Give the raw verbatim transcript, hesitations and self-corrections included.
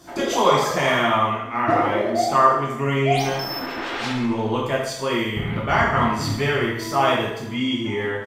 The choice town. Alright, we start with green, and we'll look at Slade. The background is very excited to be here.